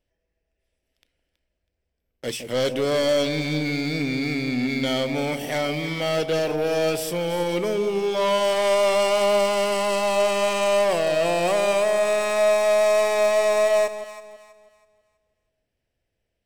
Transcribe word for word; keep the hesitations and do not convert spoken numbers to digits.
أشهد أن محمد رسول الله